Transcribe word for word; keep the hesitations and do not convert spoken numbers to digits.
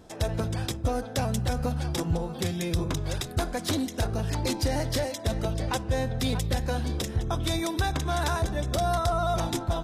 Go down, taka, como gele ho. Taka chini taka, eche eche taka, a baby taka. Okay, you make my heart go.